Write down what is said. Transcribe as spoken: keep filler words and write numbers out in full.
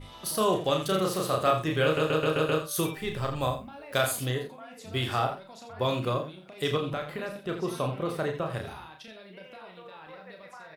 ଷୋଡ଼ଶ ଓ ପଞ୍ଚଦଶ ଶତାବ୍ଦୀ ବେଳର ସୁଫି ଧର୍ମ କାଶ୍ମୀର, ବିହାର, ବଙ୍ଗ ଏବଂ ଦାକ୍ଷିଣାତ୍ୟକୁ ସମ୍ପ୍ରସାରିତ ହେଲା।